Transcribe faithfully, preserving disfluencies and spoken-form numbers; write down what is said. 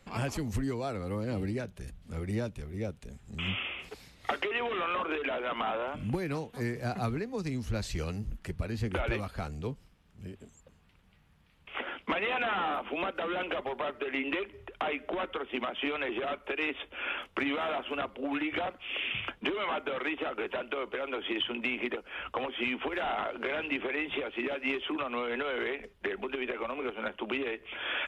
Hace un frío bárbaro, ¿eh? Abrigate, abrigate, abrigate. ¿A qué debo el honor de la llamada? Bueno, eh, hablemos de inflación, que parece que Dale. está bajando. Eh. Mañana, fumata blanca por parte del INDEC. Hay cuatro estimaciones ya, tres privadas, una pública. Yo me mato de risa que están todos esperando si es un dígito, como si fuera gran diferencia, si da diez uno, nueve nueve, desde el punto de vista económico es una estupidez.